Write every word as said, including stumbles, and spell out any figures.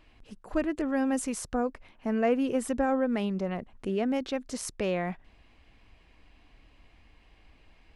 He quitted the room as he spoke, and Lady Isabel remained in it, the image of despair.